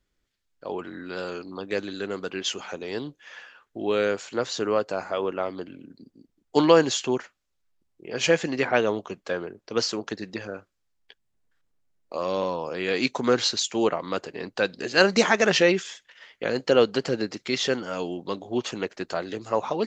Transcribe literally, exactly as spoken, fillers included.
او المجال اللي انا بدرسه حاليا، وفي نفس الوقت هحاول اعمل اونلاين ستور. يعني شايف ان دي حاجة ممكن تعمل، انت بس ممكن تديها. اه، هي اي كوميرس ستور عامة. يعني انت، انا دي حاجة انا شايف، يعني انت لو اديتها ديديكيشن او مجهود في انك تتعلمها وحاولت